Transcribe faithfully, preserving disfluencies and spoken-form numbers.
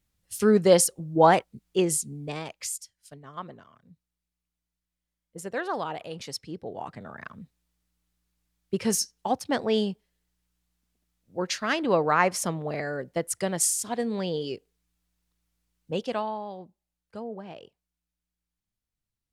through this what is next phenomenon is that there's a lot of anxious people walking around, because ultimately we're trying to arrive somewhere that's going to suddenly make it all go away.